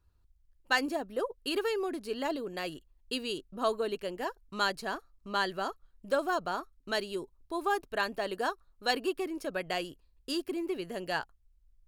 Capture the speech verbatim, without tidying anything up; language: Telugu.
పంజాబ్లో ఇరవై మూడు జిల్లాలు ఉన్నాయి, ఇవి భౌగోళికంగా మాఝా, మాల్వా, దోవాబా మరియు పువాద్ ప్రాంతాలుగా వర్గీకరించబడ్డాయి ఈ క్రింది విధంగా.